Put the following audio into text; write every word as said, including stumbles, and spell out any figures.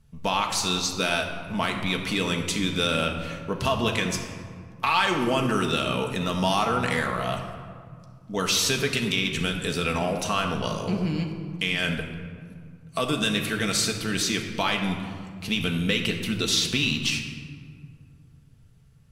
boxes that might be appealing to the Republicans. I wonder, though, in the modern era, where civic engagement is at an all-time low, mm-hmm. and other than if you're going to sit through to see if Biden can even make it through the speech,